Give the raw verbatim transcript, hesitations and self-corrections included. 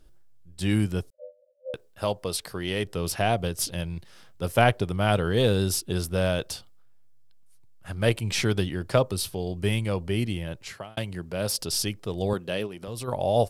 do the th- that help us create those habits. And the fact of the matter is, is that making sure that your cup is full, being obedient, trying your best to seek the Lord daily, those are all